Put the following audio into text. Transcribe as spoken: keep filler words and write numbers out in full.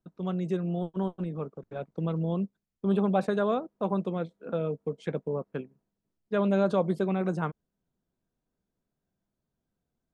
তোমার নিজের মনও নির্ভর করে। আর তোমার মন, তুমি যখন বাসায় যাওয়া তখন তোমার আহ, উপর সেটা প্রভাব ফেলবে। যেমন দেখা যাচ্ছে অফিসে কোনো একটা ঝামেলা